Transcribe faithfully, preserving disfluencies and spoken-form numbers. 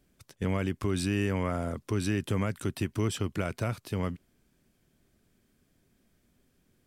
Et on va les poser, on va poser les tomates côté peau sur le plat à tarte et on va